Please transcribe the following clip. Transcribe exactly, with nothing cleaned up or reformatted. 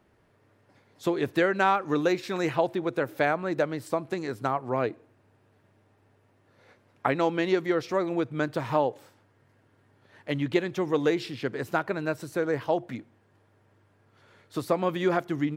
So if they're not relationally healthy with their family, that means something is not right. I know many of you are struggling with mental health, and you get into a relationship, it's not going to necessarily help you. So some of you have to re-